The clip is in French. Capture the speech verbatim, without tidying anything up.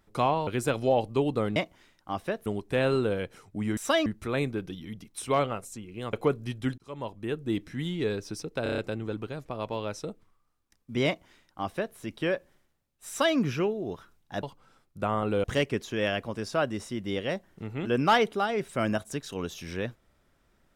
corps, réservoir d'eau d'un... En fait, un hôtel euh, où il y a eu cinq, plein de, de, il y a eu des tueurs en série, en quoi d'ultra morbide. Et puis, euh, c'est ça ta, ta nouvelle brève par rapport à ça? Bien, en fait, c'est que cinq jours après, dans le... après que tu aies raconté ça à Décideret, mm-hmm. le Nightlife fait un article sur le sujet.